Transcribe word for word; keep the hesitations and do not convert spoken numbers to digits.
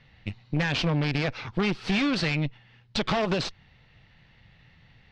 national media refusing to call this